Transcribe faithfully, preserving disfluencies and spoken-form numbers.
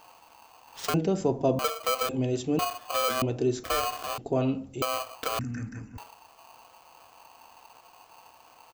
Center for Public Management, Geometry School, Kwan.